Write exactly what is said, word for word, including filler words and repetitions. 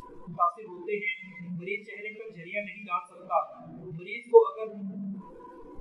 मुतासिर होते हैं। मरीज चेहरे पर झरियाँ नहीं डाल सकता। मरीज को अगर